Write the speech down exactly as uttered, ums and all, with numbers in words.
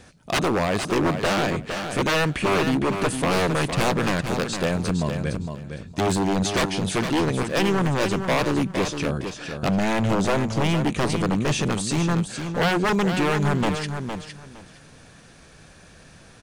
Otherwise they would die, for their impurity would defile my tabernacle that stands among them. These are the instructions for dealing with anyone who has a bodily discharge, a man who is unclean because of an emission of semen, or a woman during her menstruation.